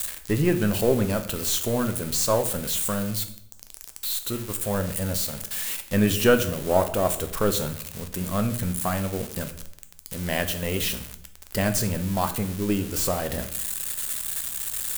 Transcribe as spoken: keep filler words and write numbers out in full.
that he had been holding up to the scorn of himself and his friends, stood before him innocent, and his judgment walked off to prison with the unconfinable imp, imagination, dancing in mocking glee beside him.